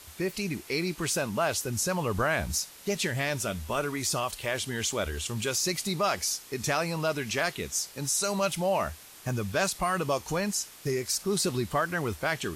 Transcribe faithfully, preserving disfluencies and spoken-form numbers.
fifty to eighty percent less than similar brands. Get your hands on buttery soft cashmere sweaters from just sixty bucks, Italian leather jackets, and so much more. And the best part about Quince, they exclusively partner with factories